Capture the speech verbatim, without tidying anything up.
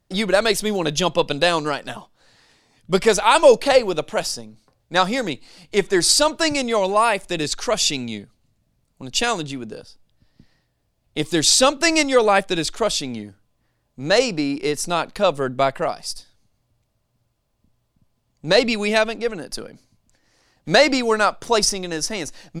you, but that makes me want to jump up and down right now. Because I'm okay with oppressing. Now hear me. If there's something in your life that is crushing you, I want to challenge you with this. If there's something in your life that is crushing you, maybe it's not covered by Christ. Maybe we haven't given it to Him. Maybe we're not placing it in His hands.